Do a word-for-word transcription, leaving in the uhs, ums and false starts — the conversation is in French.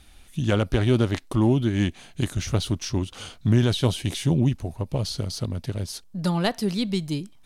qu'il y a la période avec Claude et, et que je fasse autre chose. Mais la science-fiction, oui, pourquoi pas, ça, ça m'intéresse. Dans l'atelier B D,